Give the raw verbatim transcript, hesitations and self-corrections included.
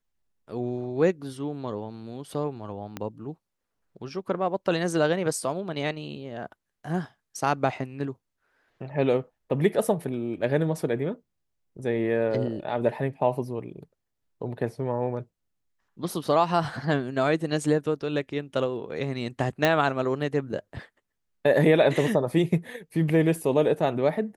ويجز ومروان موسى ومروان بابلو. والجوكر بقى بطل ينزل اغاني، بس عموما يعني ها ساعات بحن له. حلو قوي. طب ليك اصلا في الاغاني المصري القديمه، زي ال... آه، عبد الحليم حافظ وال- وام كلثوم عموما؟ بص بصراحه من نوعيه الناس اللي هي بتقعد تقول لك ايه، انت لو يعني انت هتنام على ما الاغنيه تبدا. آه، هي لا، انت بص، انا في في بلاي ليست والله لقيتها عند واحد،